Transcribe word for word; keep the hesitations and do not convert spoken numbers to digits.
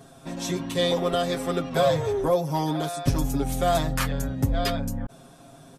She came when I hit from the back. Roll home, that's the truth and the fact.